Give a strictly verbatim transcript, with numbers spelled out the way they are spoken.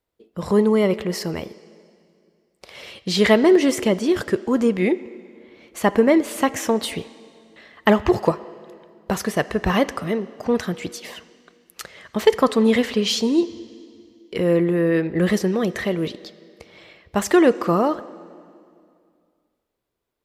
renouer avec le sommeil. J'irais même jusqu'à dire qu'au début, ça peut même s'accentuer. Alors pourquoi ? Parce que ça peut paraître quand même contre-intuitif. En fait, quand on y réfléchit, euh, le, le raisonnement est très logique. Parce que le corps